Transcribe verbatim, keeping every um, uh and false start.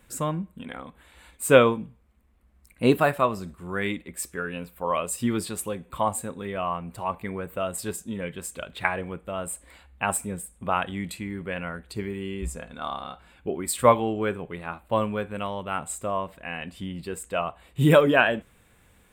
son, you know. So eight five five was a great experience for us. He was just like constantly um talking with us, just, you know, just uh, chatting with us, asking us about YouTube and our activities and uh what we struggle with, what we have fun with, and all of that stuff. And he just uh he, oh yeah and